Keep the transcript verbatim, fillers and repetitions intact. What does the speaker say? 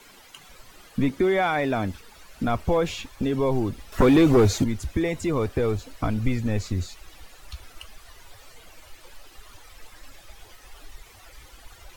Victoria Island na posh neighborhood for Lagos with plenty hotels and businesses.